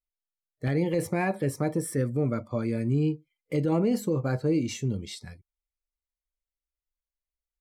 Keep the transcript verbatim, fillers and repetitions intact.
در این قسمت، قسمت سوم و پایانی، ادامه صحبت‌های ایشون رو میشنویم.